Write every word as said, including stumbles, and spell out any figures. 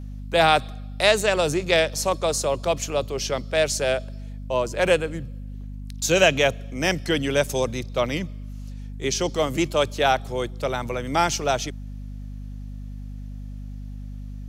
Tehát ezzel az ige szakasszal kapcsolatosan persze az eredeti szöveget nem könnyű lefordítani, és sokan vitatják, hogy talán valami másolási